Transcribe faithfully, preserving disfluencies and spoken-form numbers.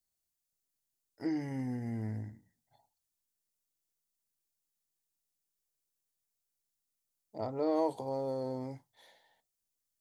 Hmm. Alors, euh,